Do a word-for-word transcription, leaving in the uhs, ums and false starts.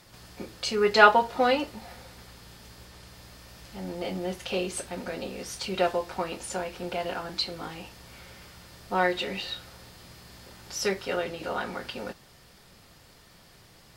to a double point, and in this case I'm going to use two double points so I can get it onto my larger circular needle I'm working with.